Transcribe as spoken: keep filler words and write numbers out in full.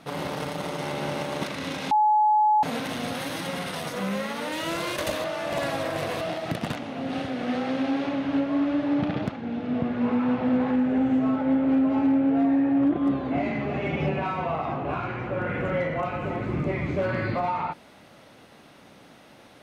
thirty-five.